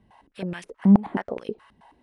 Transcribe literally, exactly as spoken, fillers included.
He must unhappily